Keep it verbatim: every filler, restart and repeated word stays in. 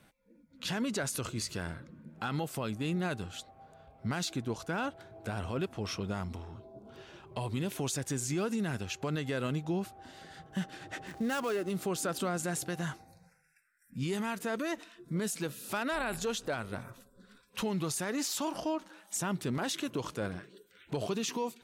کمی جست و خیز کرد اما فایده‌ای نداشت. مشک دختر در حال پر شدن بود. آبینه فرصت زیادی نداشت. با نگرانی گفت نباید این فرصت رو از دست بدم. یه مرتبه مثل فنر از جاش در رفت. تند و سری سر خورد سمت مشک دخترک. با خودش گفت